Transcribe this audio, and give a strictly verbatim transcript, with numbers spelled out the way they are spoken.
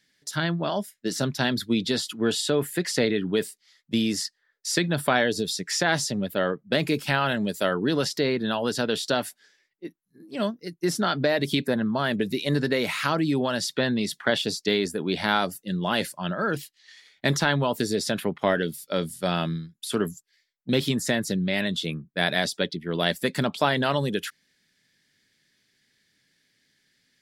time wealth, that sometimes we just, we're so fixated with these signifiers of success and with our bank account and with our real estate and all this other stuff. It, you know, it, it's not bad to keep that in mind. But at the end of the day, how do you want to spend these precious days that we have in life on earth? And time wealth is a central part of, of um, sort of making sense and managing that aspect of your life that can apply not only to